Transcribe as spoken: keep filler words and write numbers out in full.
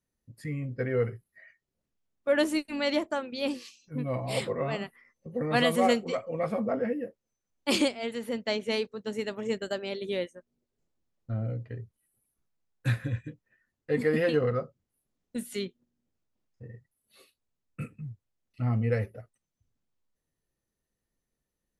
sin interiores. Pero sin medias también. No, pero, ajá, Bueno, pero una, bueno, el sanda- sesenta una, una sandalia es ella. el sesenta y seis punto siete por ciento también eligió eso. Ah, ok. El que dije yo, ¿verdad? Sí. Sí. Ah, mira esta.